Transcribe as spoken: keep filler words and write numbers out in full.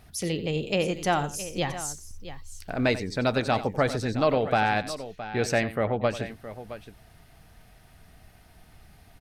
Absolutely, it, it does. It yes. does. Yes. Amazing. So another example, process is not all bad. You're saying for a whole bunch of